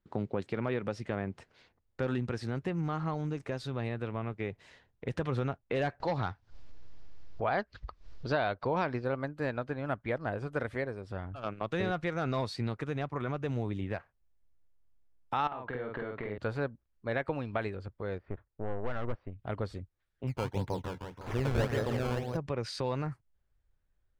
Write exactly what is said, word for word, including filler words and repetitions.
con cualquier mayor básicamente. Pero lo impresionante más aún del caso, imagínate hermano, que esta persona era coja. ¿What? O sea, coja literalmente no tenía una pierna, ¿a eso te refieres? O sea, No, no tenía eh, una pierna, no, sino que tenía problemas de movilidad. ah, ok, ok, ok. Entonces era como inválido, se puede decir. O bueno, algo así, algo así. Un poco, un poco. Fíjate que como esta persona